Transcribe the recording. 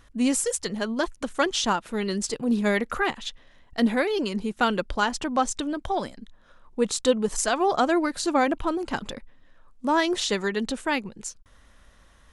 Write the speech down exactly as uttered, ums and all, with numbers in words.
The assistant had left the front shop for an instant when he heard a crash, and hurrying in he found a plaster bust of Napoleon, which stood with several other works of art upon the counter, lying shivered into fragments.